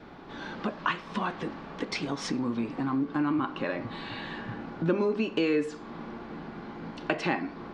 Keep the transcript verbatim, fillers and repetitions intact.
But I thought that the T L C movie, and I'm, and I'm not kidding, the movie is a ten.